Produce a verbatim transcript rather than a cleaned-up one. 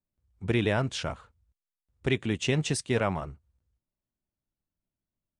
Бриллиант Шах. Приключенческий роман.